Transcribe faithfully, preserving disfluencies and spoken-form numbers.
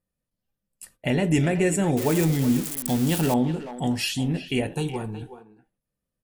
Elle a des magasins au Royaume-Uni, en Irlande, en Chine et à Taïwan.